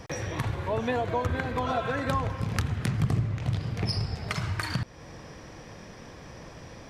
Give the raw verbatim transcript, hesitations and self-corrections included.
Go the middle, go the middle, go left. There you go.